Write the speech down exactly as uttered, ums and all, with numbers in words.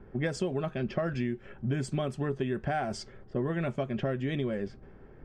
well, guess what? We're not going to charge you this month's worth of your pass, so we're going to fucking charge you anyways.